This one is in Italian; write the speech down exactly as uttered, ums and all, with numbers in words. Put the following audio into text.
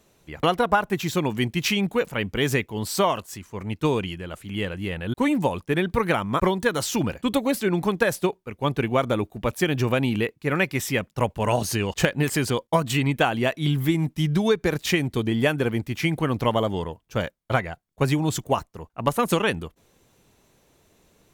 Dall'altra parte ci sono venticinque fra imprese e consorzi fornitori della filiera di Enel coinvolte nel programma pronte ad assumere. Tutto questo in un contesto, per quanto riguarda l'occupazione giovanile, che non è che sia troppo roseo. Cioè, nel senso, oggi in Italia il ventidue per cento degli under venticinque non trova lavoro. Cioè, raga, quasi uno su quattro. Abbastanza orrendo.